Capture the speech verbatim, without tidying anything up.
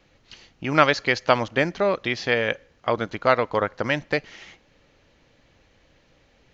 Y una vez que estamos dentro, dice autenticarlo correctamente.